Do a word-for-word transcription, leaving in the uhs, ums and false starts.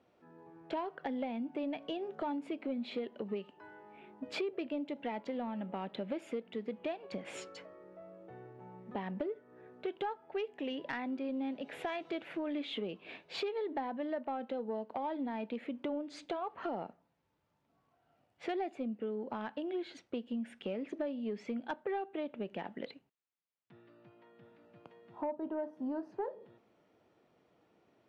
talk a length in an inconsequential way. She began to prattle on about her visit to the dentist. Babble? To talk quickly and in an excited, foolish way. She will babble about her work all night if you don't stop her. So let's improve our English speaking skills by using appropriate vocabulary. Hope it was useful.